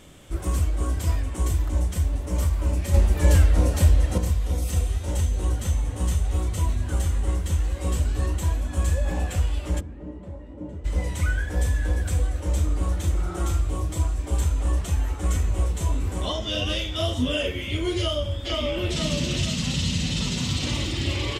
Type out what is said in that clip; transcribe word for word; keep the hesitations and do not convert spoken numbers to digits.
Baby, here we go. Here we go.